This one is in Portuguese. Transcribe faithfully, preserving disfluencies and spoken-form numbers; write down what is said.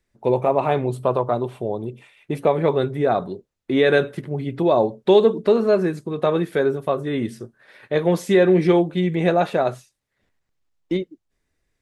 colocava Raimundos pra tocar no fone e ficava jogando Diablo. E era tipo um ritual. Toda, todas as vezes quando eu tava de férias eu fazia isso. É como se era um jogo que me relaxasse.